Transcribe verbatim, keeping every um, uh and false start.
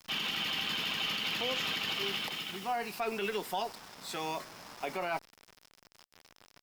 We've already found a little fault, so I got to